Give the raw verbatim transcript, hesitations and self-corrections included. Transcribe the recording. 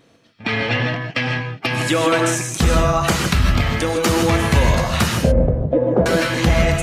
You're insecure, don't know what for.